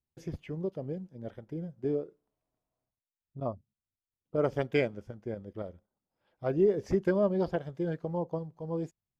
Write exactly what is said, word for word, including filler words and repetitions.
si es chungo también en Argentina? Digo, no, pero se entiende, se entiende, claro. Allí eh, sí tengo amigos argentinos y cómo, cómo, cómo dicen.